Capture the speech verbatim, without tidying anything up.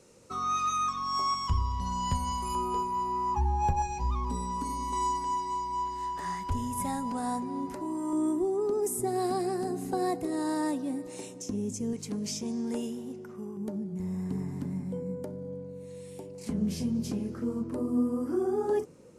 地藏王菩萨发大愿，解救众生离苦难，众生之苦不